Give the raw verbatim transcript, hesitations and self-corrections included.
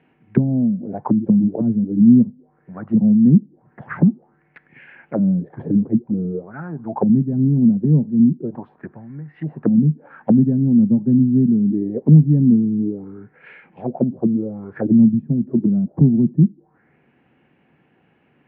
dans la collection d'ouvrages à venir, on va dire en mai prochain. Euh, parce que c'est le rythme, euh, voilà. Donc en mai dernier, on avait organisé, euh, non, c'était pas en mai, si c'était en mai, en mai dernier, on avait organisé le, les onzièmes euh, rencontres euh, Ferdinand Buisson autour de la pauvreté.